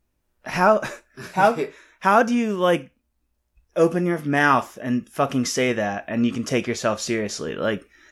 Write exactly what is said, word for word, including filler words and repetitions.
How how how do you like open your mouth and fucking say that and you can take yourself seriously? Like